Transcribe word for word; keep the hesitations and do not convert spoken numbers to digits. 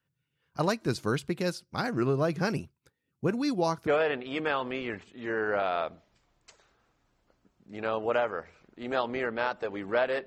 I like this verse because I really like honey. When we walk through... Go ahead and email me your, your uh, you know, whatever. Email me or Matt that we read it.